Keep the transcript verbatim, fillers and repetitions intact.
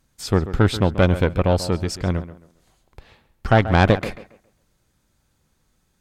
sort of personal benefit, but also this kind of pragmatic